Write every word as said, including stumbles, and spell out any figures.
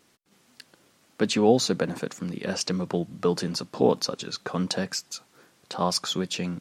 But you also benefit from the estimable built-in support such as context, task switching,